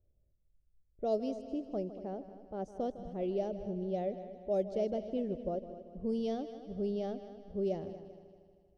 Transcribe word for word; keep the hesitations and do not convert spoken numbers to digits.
প্ৰৱিষ্টি সংখ্যা পাঁচত ভাৰিয়া ভূমিয়াৰ পৰ্যায়বাসীৰ ৰূপত ভূঞা ভূঞা ভূঞা